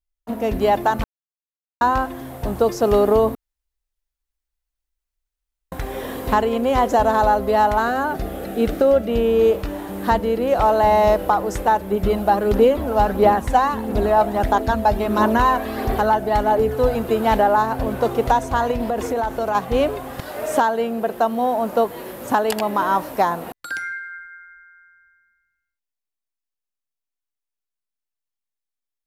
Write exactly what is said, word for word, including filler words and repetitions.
kegiatan untuk seluruh. Hari ini acara Halal Bihalal itu dihadiri oleh Pak Ustadz Didin Bahrudin, luar biasa. Beliau menyatakan bagaimana Halal Bihalal itu intinya adalah untuk kita saling bersilaturahim, saling bertemu untuk saling memaafkan.